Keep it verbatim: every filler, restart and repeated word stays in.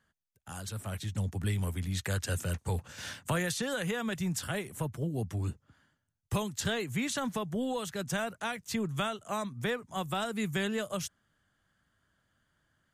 Der er altså faktisk nogle problemer, vi lige skal have taget fat på. For jeg sidder her med dine tre forbrugerbud. Punkt tre. Vi som forbrugere skal tage et aktivt valg om, hvem og hvad vi vælger at...